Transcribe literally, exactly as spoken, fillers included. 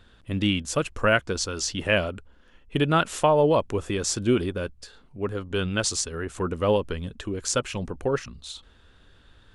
Indeed, such practice as he had, he did not follow up with the assiduity that would have been necessary for developing it to exceptional proportions.